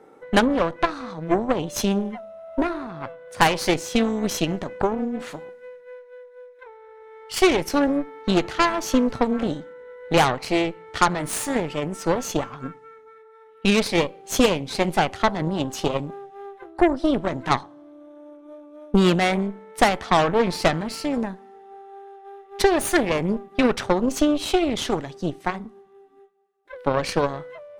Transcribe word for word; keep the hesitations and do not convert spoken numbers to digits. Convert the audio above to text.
能有大无畏心，那才是修行的功夫。世尊以他心通力，了知他们四人所想，于是现身在他们面前，故意问道：你们在讨论什么事呢？这四人又重新叙述了一番。佛说：